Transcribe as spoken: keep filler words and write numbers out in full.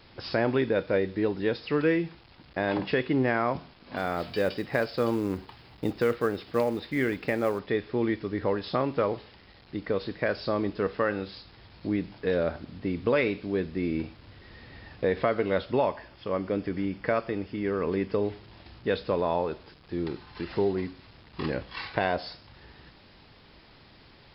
assembly that I built yesterday. I'm checking now uh, that it has some interference problems here. It cannot rotate fully to the horizontal because it has some interference with uh, the blade with the uh, fiberglass block. So I'm going to be cutting here a little just to allow it to, to fully, you know, pass